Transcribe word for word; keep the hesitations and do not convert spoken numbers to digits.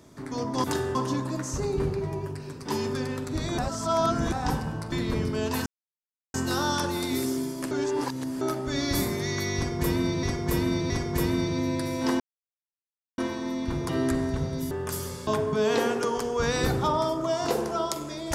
You can see, even here, I saw that beam, and it's not easy to be me, me, me. Up and away, away from me.